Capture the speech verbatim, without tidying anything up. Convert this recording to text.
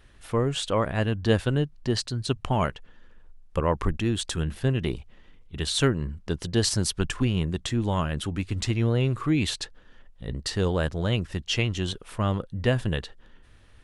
first are at a definite distance apart, but are produced to infinity, it is certain that the distance between the two lines will be continually increased, until at length it changes from definite